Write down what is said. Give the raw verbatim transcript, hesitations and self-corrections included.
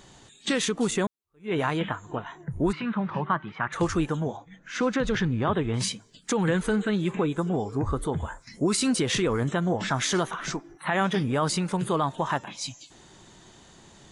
这时顾玄和月牙也赶了过来，吴昕从头发底下抽出一个木偶，说这就是女妖的原型。众人纷纷疑惑一个木偶如何作怪。吴昕解释有人在木偶上施了法术，才让这女妖兴风作浪祸害百姓。